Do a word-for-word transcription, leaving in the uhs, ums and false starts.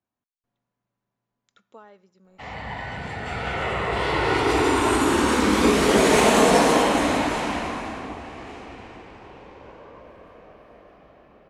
Тупая, видимо, еще.